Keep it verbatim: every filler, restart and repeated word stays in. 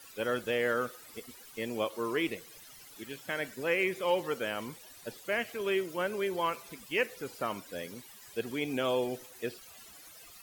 that are there in what we're reading. We just kind of glaze over them, especially when we want to get to something that we know is